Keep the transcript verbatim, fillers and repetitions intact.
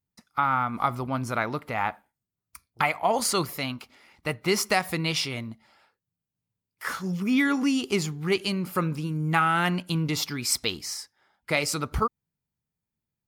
um, of the ones that I looked at. I also think that this definition clearly is written from the non-industry space. Okay, so the person